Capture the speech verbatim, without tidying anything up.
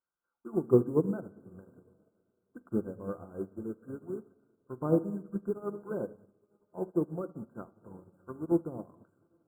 We will go to a medicine man. We could have our eyes interfered with, for by these we get our bread, also mutton chop bones for little dogs.